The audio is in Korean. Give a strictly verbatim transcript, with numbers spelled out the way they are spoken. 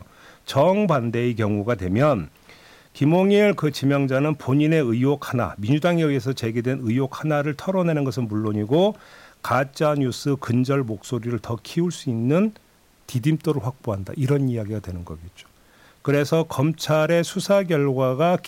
정반대의 경우가 되면 김홍일 그 지명자는 본인의 의혹 하나, 민주당에 의해서 제기된 의혹 하나를 털어내는 것은 물론이고 가짜뉴스 근절 목소리를 더 키울 수 있는 디딤돌을 확보한다. 이런 이야기가 되는 거겠죠. 그래서 검찰의 수사 결과가